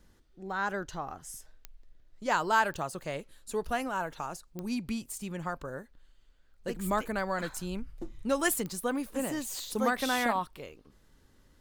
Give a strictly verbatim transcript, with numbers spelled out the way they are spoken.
ladder toss. Yeah, ladder toss. Okay. So we're playing ladder toss. We beat Stephen Harper. Like, like Mark st- and I were on a team. No, listen, just let me finish. This is so like Mark and I shocking. Are